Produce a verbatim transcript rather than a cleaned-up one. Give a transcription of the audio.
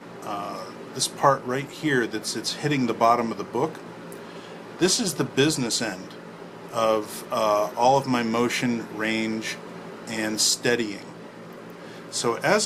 uh, this part right here that's it's hitting the bottom of the book. This is the business end of uh, all of my motion, range, and steadying. So as